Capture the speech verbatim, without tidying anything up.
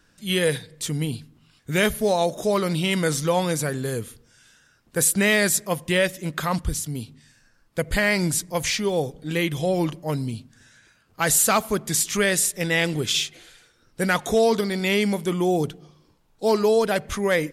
ear to me. Therefore I'll call on him as long as I live. The snares of death encompassed me. The pangs of Sheol laid hold on me. I suffered distress and anguish. Then I called on the name of the Lord. O Lord, I pray,